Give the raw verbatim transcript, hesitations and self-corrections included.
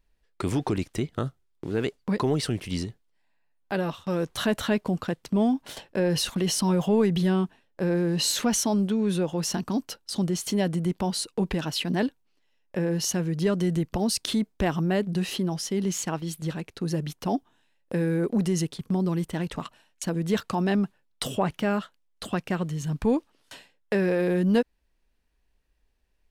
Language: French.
que vous collectez, hein, vous avez, oui. Comment ils sont utilisés ? Alors, euh, très très concrètement, euh, sur les cent euros, eh bien, euh, soixante-douze euros cinquante sont destinés à des dépenses opérationnelles. Euh, ça veut dire des dépenses qui permettent de financer les services directs aux habitants euh, ou des équipements dans les territoires. Ça veut dire quand même trois quarts, trois quarts des impôts. Euh, neuf